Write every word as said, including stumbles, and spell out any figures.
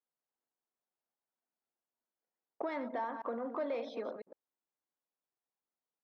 Cuenta con un colegio